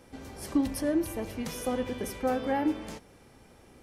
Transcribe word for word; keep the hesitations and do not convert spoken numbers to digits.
school terms that we've started with this program.